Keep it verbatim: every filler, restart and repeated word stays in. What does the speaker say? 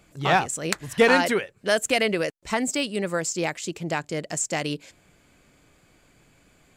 yeah. obviously. Let's get into uh, it. Let's get into it. Penn State University actually conducted a study